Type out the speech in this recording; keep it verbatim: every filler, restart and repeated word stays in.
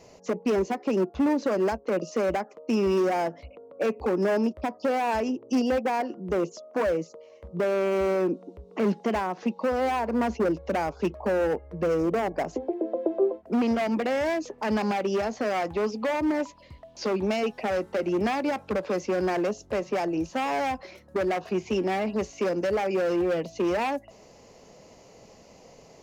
Se piensa que incluso es la tercera actividad económica que hay ilegal después de el tráfico de armas y el tráfico de drogas. Mi nombre es Ana María Ceballos Gómez, soy médica veterinaria, profesional especializada de la Oficina de Gestión de la Biodiversidad.